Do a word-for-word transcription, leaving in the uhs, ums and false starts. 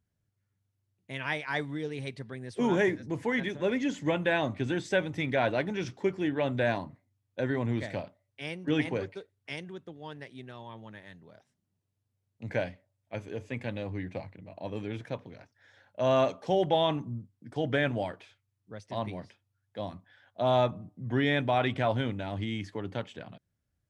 And I, I really hate to bring this one. Ooh, hey, before you do, let me just run down because there's seventeen guys. I can just quickly run down everyone who's okay. cut. And really end quick. With the, end with the one that you know I want to end with. Okay. I, th- I think I know who you're talking about, although there's a couple guys. Uh, Cole Bon, Cole Banwart. Rest in Onward. Peace. Gone. Uh, Brianne Body Calhoun. Now he scored a touchdown.